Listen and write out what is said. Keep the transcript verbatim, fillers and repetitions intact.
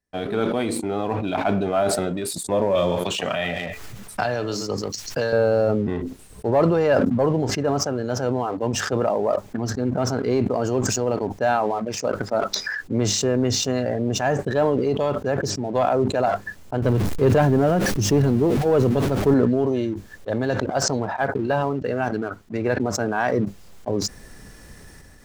كده كويس ان انا اروح لحد معاه صناديق استثمار و- واخش معاه يعني. ايوه بالظبط. آم، مم. وبرضه هي برضه مفيده مثلا للناس اللي هم ما عندهمش خبره او وقت، ممكن انت مثلا ايه بتبقى مشغول في شغلك وبتاع وما عندكش وقت، فمش مش مش عايز تغامر ايه تقعد تركز في الموضوع قوي كده، لا. فانت بت- ايه تريح دماغك تشتري صندوق هو يظبط لك كل الامور، ي- يعمل لك الاسهم والحياه كلها، وانت ايه مريح دماغك بيجي لك مثلا عائد او